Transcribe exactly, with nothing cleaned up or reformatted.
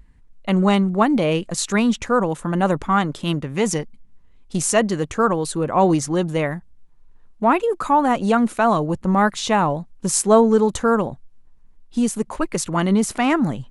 And when, one day, a strange turtle from another pond came to visit, he said to the turtles who had always lived there, "Why do you call that young fellow with the marked shell the slow little turtle? He is the quickest one in his family."